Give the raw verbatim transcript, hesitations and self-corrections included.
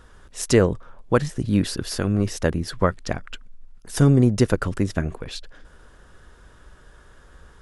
Still, what is the use of so many studies worked out, so many difficulties vanquished?